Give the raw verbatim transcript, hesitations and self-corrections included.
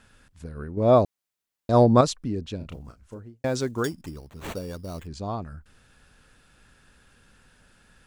Very well. L must be a gentleman, for he has a great deal to say about his honor.